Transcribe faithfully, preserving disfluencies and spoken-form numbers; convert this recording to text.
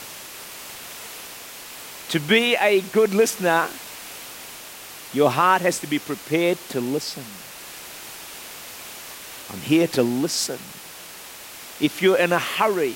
To be a good listener, your heart has to be prepared to listen. I'm here to listen. If you're in a hurry,